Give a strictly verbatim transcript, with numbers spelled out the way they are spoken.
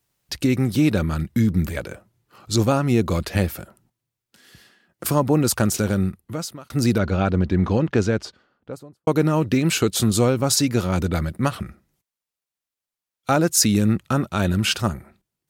gegen jedermann üben werde. So wahr mir Gott helfe. Frau Bundeskanzlerin, was machen Sie da gerade mit dem Grundgesetz, das uns vor genau dem schützen soll, was Sie gerade damit machen? Alle ziehen an einem Strang.